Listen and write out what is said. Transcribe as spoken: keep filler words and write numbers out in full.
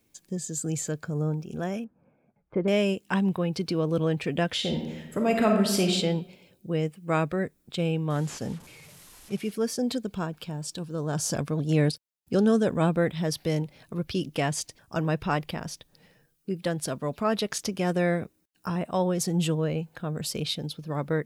This is Lisa Colon-Delay. Today, I'm going to do a little introduction for my conversation with Robert J. Monson. If you've listened to the podcast over the last several years, you'll know that Robert has been a repeat guest on my podcast. We've done several projects together. I always enjoy conversations with Robert.